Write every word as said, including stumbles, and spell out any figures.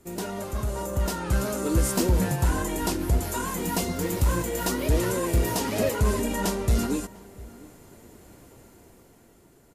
Well, let's do it.